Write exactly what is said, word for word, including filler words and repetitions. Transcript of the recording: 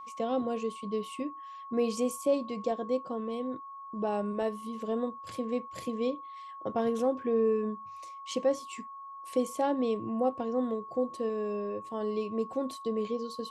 et cetera. Moi, je suis dessus, mais j'essaye de garder quand même bah, ma vie vraiment privée, privée. Euh, Par exemple, euh, je sais pas si tu fais ça, mais moi, par exemple, mon compte, euh, enfin, les, mes comptes de mes réseaux sociaux.